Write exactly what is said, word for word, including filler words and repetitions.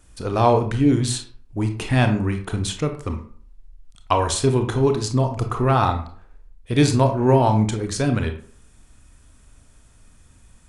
allow abuse, we can reconstruct them. Our civil code is not the Quran. It is not wrong to examine it.